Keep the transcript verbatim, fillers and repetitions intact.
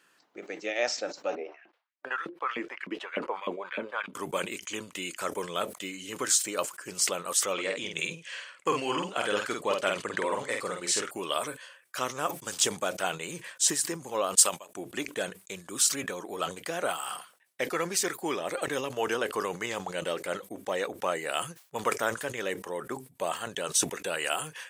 B P J S, dan sebagainya. Menurut peneliti kebijakan pembangunan dan perubahan iklim di Carbon Lab di University of Queensland, Australia ini, pemulung adalah kekuatan pendorong ekonomi sirkular karena menjembatani sistem pengelolaan sampah publik dan industri daur ulang negara. Ekonomi sirkular adalah model ekonomi yang mengandalkan upaya-upaya mempertahankan nilai produk, bahan, dan sumber daya